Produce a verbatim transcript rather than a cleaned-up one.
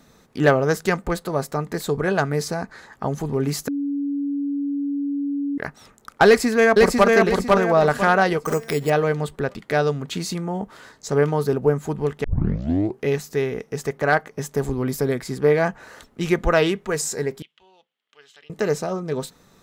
Y la verdad es que han puesto bastante sobre la mesa a un futbolista. Alexis Vega por, Alexis parte, Vega, por Alexis parte de Guadalajara, yo creo que ya lo hemos platicado muchísimo. Sabemos del buen fútbol que este, este crack, este futbolista de Alexis Vega. Y que por ahí pues el equipo pues, estaría interesado en negociar.